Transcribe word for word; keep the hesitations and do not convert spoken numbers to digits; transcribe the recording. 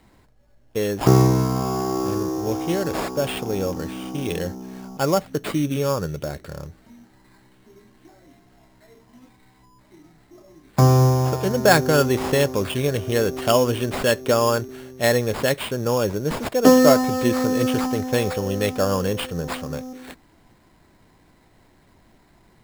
is, and we'll hear it especially over here, I left the T V on in the background. So in the background of these samples, you're going to hear the television set going, adding this extra noise, and this is going to start to do some interesting things when we make our own instruments from it.